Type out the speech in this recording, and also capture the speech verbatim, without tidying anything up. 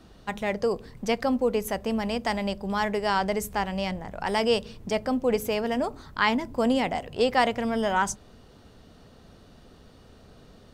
మాట్లాడుతూ జక్కంపూడి సతీమణి తనని కుమారుడిగా ఆదరిస్తారని అన్నారు. అలాగే జక్కంపూడి సేవలను ఆయన కొనియాడారు. ఈ కార్యక్రమంలో రాష్ట్ర